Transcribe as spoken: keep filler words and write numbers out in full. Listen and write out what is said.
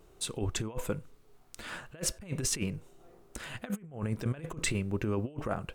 or too often. Let's paint the scene. Every morning, the medical team will do a ward round.